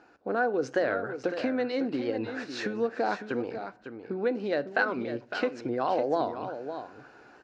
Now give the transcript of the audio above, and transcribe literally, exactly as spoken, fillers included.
When I was there, I was there, there came an Indian, came an Indian to look after, to me, look after me, who, when he had who found me, found kicked me all, me, along. me all along.